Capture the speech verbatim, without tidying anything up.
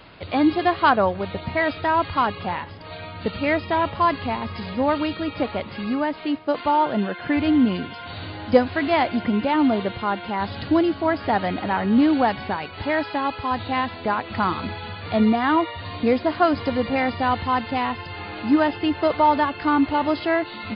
Into the Huddle with the Peristyle Podcast. The Peristyle Podcast is your weekly ticket to U S C football and recruiting news. Don't forget you can download the podcast twenty-four seven at our new website, peristyle podcast dot com. And now, here's the host of the Peristyle Podcast, U S C football dot com publisher,